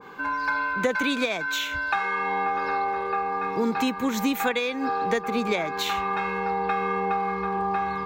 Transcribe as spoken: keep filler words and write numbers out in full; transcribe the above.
de trilleig. Un tipus diferent de trilleig.